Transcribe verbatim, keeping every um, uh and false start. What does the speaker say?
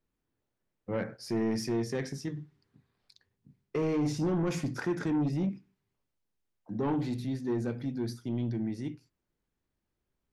Ouais, c'est, c'est, c'est accessible. Et sinon, moi, je suis très, très musique. Donc, j'utilise des applis de streaming de musique.